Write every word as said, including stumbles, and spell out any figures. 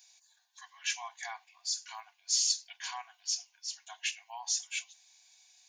For bourgeois capitalists, economists, economism is the reduction of all social